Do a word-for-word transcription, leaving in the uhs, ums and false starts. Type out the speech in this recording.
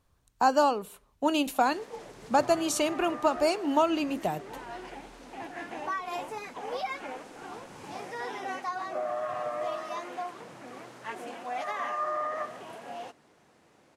Adolf, un infant, va tenir sempre un paper molt limitat.